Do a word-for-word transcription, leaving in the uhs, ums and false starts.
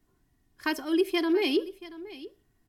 Gaat Olivia dan mee?